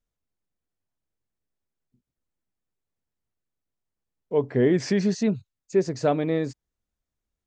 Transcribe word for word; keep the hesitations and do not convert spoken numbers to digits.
Ok, sí, sí, sí. Sí, ese examen es,